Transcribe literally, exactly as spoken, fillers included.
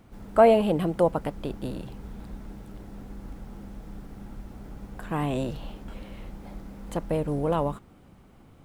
ก็ยังเห็นทำตัวปกติดีใครจะไปรู้เราว่า